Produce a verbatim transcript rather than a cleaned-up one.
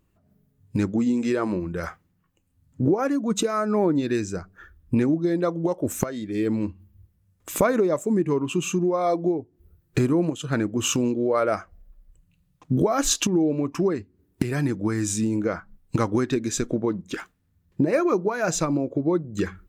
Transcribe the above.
ne guyingira munda. Gwali gukyanoonyereza ne gugenda gugwa ku fayiro emu. Fayiro yafumita olususu lwagwo era omusota ne gusunguwala. Gwasitula omutwe era ne gwezinga nga gwetegese kubojja. Naye bwe gwayasama okubojja